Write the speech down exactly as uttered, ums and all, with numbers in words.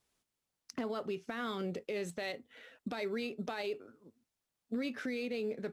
And what we found is that by re by recreating the